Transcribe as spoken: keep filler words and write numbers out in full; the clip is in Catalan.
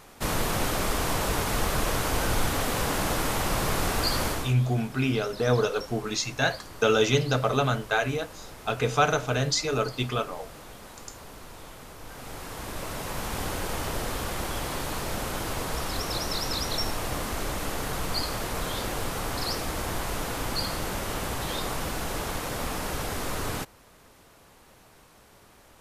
Incomplir el deure de publicitat de l'agenda parlamentària a què fa referència l'article nou.